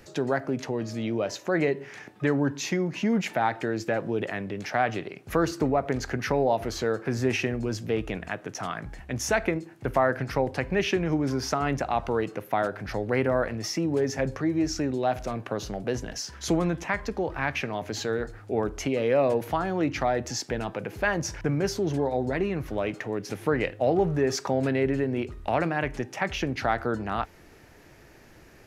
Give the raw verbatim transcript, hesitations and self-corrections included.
directly towards the U S frigate, there were two huge factors that would end in tragedy. First, the weapons control officer position was vacant at the time. And second, the fire control technician who was assigned to operate the fire control radar and the CIWS had previously left on personal business. So when the tactical action officer, or T A O, finally tried to spin up a defense, the missiles were already in flight towards the frigate. All of this culminated in the automatic detection tracker not